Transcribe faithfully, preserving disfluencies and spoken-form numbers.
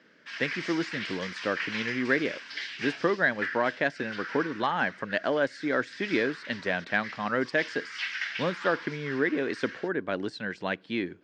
Thank you for listening to Lone Star Community Radio. This program was broadcasted and recorded live from the L S C R studios in downtown Conroe, Texas. Lone Star Community Radio is supported by listeners like you.